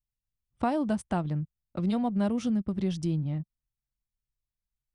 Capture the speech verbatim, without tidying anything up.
Файл доставлен, в нем обнаружены повреждения.